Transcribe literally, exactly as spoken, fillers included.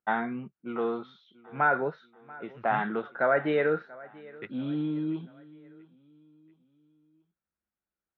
están los magos, Ujú. están los caballeros Sí. y